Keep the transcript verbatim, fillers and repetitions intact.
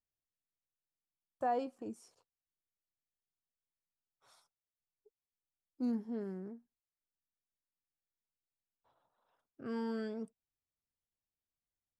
Está difícil. Ujú. Mm,